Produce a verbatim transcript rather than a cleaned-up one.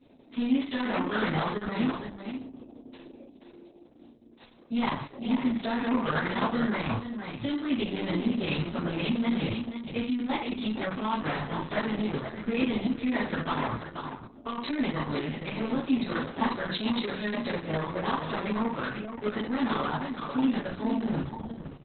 Can you start over and Elden Ring? Yes, you can start over in Elden Ring. Simply begin a new game from the main menu. If you'd like to keep your progress and start anew, create a new character file. Alternatively, if you're looking to reset or change your character skills without starting over, visit Rinoa, Queen of the Full Moon.